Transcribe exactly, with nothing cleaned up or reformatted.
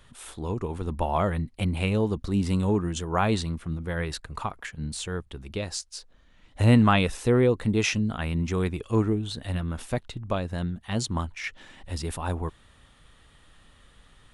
float over the bar and inhale the pleasing odors arising from the various concoctions served to the guests. And in my ethereal condition, I enjoy the odors and am affected by them as much as if I were